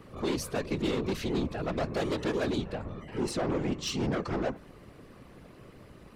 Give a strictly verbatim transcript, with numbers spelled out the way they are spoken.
Questa che viene definita la battaglia per la vita. Mi sono vicino con la